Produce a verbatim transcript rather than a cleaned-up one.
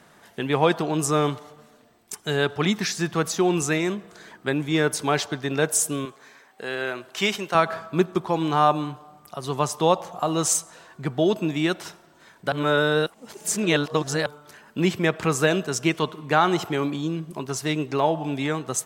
Wenn wir heute unsere äh, politische Situation sehen, wenn wir zum Beispiel den letzten äh, Kirchentag mitbekommen haben, also was dort alles geboten wird, dann äh, sind wir doch sehr nicht mehr präsent. Es geht dort gar nicht mehr um ihn und deswegen glauben wir, dass